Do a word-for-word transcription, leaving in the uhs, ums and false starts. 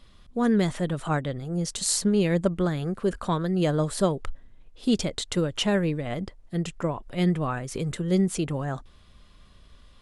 One method of hardening is to smear the blank with common yellow soap, heat it to a cherry red, and drop endwise into linseed oil.